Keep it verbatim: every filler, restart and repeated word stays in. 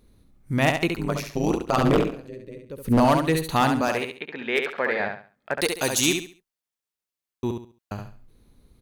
ਮੈਂ ਇੱਕ ਮਸ਼ਹੂਰ ਤਾਮਿਲ ਰਾਜੇ ਦੇ ਦਫ਼ਨਾਉਣ ਦੇ ਸਥਾਨ ਬਾਰੇ ਇੱਕ ਲੇਖ ਪੜ੍ਹਿਆ ਅਤੇ ਅਜੀਬ